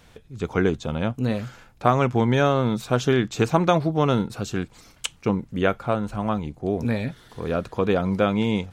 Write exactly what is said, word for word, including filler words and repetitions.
이제 걸려 있잖아요. 네. 당을 보면 사실 제삼 당 후보는 사실 좀 미약한 상황이고 네. 그 거대 양당이